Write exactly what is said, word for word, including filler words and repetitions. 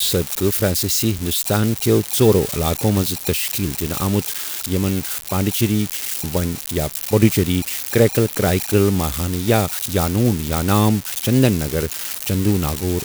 سٲبقہٕ فرانسیسی ہندوستان کٮ۪و ژورو علاقو منٛز تشکیل دِنہٕ آمُت یِمن پانڈیچری وۄنۍ یا پڈوچیری، کریکل کرائیکل، ماہانہ یا یانون یانام، چندن نگر، چندرناگور